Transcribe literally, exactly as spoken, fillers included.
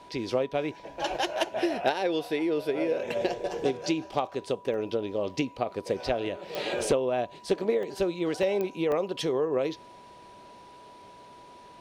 Tees, right, Paddy? I will see, you'll see. They have deep pockets up there in Donegal, deep pockets, I tell you. So, uh, so come here. So you were saying you're on the tour, right?